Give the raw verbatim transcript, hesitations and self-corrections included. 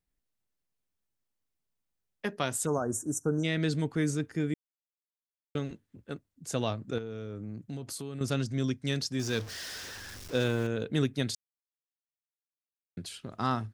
Epá, sei lá, isso, isso para mim é a mesma coisa que sei lá, eh, uma pessoa nos anos de mil e quinhentos dizer eh, mil e quinhentos, ah,